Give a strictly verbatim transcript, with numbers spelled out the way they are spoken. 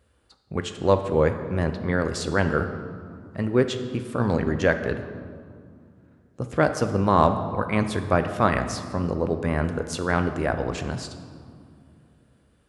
which to Lovejoy meant merely surrender, and which he firmly rejected. The threats of the mob were answered by defiance from the little band that surrounded the abolitionist.